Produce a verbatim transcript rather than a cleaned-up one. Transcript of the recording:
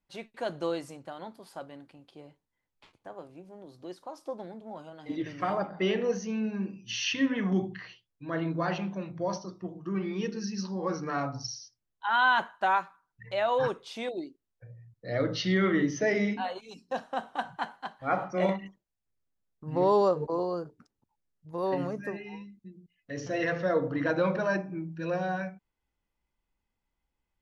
Dica dois, então. Eu não tô sabendo quem que é. Tava vivo nos dois. Quase todo mundo morreu na Ele fala rebelião. apenas em Shiriwook, uma linguagem composta por grunhidos e rosnados. Ah, tá. É o Chewie. É o tio, é isso aí. Aí. É, Matou. Muito boa, bom. boa, É boa, isso muito bom. aí. É isso aí, Rafael. Obrigadão pela, pela